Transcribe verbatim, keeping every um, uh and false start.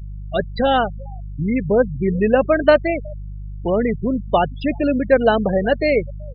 अच्छा, मी बस दिल्लीला पण जाते, पण इथून पाचशे किलोमीटर लांब आहे ना ते.